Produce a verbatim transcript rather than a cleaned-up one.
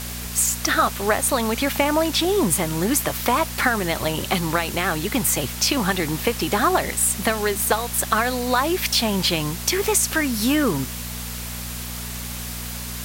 Stop wrestling with your family jeans and lose the fat permanently. And right now you can save two hundred fifty dollars. The results are life-changing. Do this for you.